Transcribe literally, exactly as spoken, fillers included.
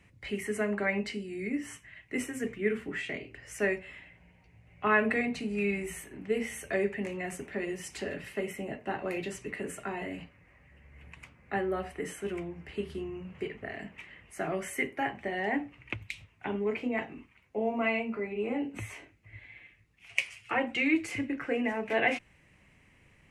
pieces I'm going to use. This is a beautiful shape, so I'm going to use this opening as opposed to facing it that way, just because I I love this little peeking bit there. So I'll sit that there. I'm looking at all my ingredients. I do typically, now that I